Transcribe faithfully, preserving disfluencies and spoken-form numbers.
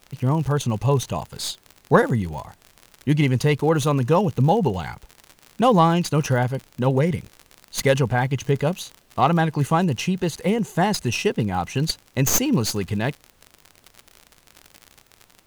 Make your own personal post office, wherever you are. You can even take orders on the go with the mobile app. No lines, no traffic, no waiting. Schedule package pickups, automatically find the cheapest and fastest shipping options, and seamlessly connect